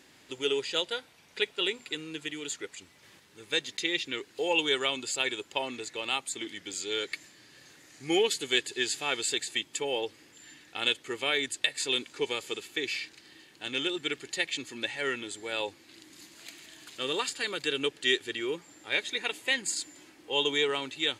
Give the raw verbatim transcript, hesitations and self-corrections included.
the Willow Shelter, click the link in the video description. The vegetation all the way around the side of the pond has gone absolutely berserk. Most of it is five or six feet tall, and it provides excellent cover for the fish and a little bit of protection from the heron as well. Now, the last time I did an update video, I actually had a fence all the way around here.